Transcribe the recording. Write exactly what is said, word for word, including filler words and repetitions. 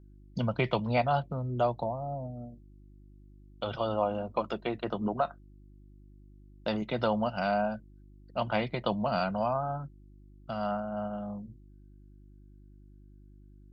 Nhưng mà cây tùng nghe nó đâu có. Ừ thôi rồi, cậu từ cây cây tùng đúng đó. Tại vì cây tùng á hả, ông thấy cây tùng á hả nó, à,